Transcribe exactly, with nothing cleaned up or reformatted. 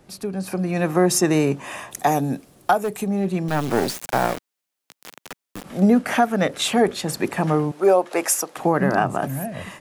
students from the university and other community members. Uh, New Covenant Church has become a real big supporter of us. Right.